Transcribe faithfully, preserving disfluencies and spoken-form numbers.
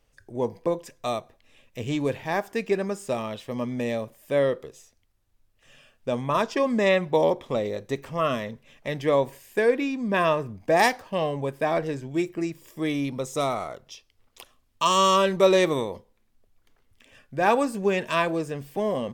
were booked up, and he would have to get a massage from a male therapist. The Macho Man ball player declined and drove thirty miles back home without his weekly free massage. Unbelievable. That was when I was informed